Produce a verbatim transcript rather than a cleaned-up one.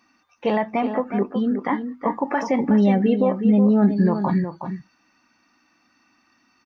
ke la tempo fluinta okupas en mia vivo neniun lokon.